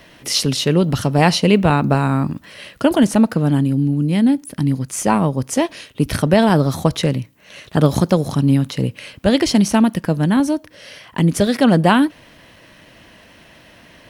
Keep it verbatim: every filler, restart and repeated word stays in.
שלשלות בחוויה שלי, ב, ב... קודם כל אני שמה כוונה, אני מעוניינת, אני רוצה או רוצה להתחבר להדרכות שלי, להדרכות הרוחניות שלי. ברגע שאני שמה את הכוונה הזאת, אני צריך גם לדעת,